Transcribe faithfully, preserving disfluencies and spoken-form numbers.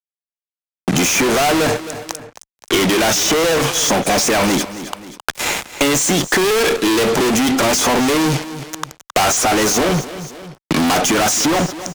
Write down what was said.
du cheval et de la chèvre sont concernés, ainsi que les produits transformés par salaison, maturation